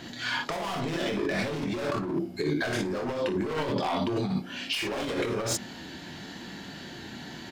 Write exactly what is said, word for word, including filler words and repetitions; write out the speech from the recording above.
طبعا هنا الاهالي بياكلوا الاكل دوت وبيقعد عندهم شويه كده بس